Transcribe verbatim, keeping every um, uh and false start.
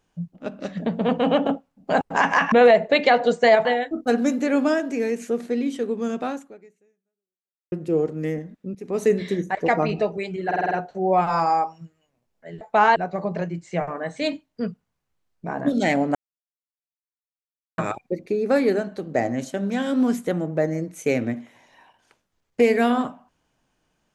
Vabbè, poi che altro stai a fare? Sono talmente romantica che sto felice come una Pasqua che sei giorni. Non si può sentire Hai sto fatto. capito quindi la, la tua, la tua contraddizione, sì? Mm, Non bene. è una perché gli voglio tanto bene, ci amiamo, stiamo bene insieme. Però